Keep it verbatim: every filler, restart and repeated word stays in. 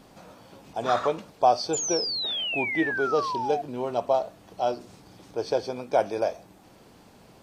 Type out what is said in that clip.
आणि आपण पासष्ट कोटी रुपयाचा शिल्लक निव्वळ नफा आज प्रशासनानं काढलेला आहे.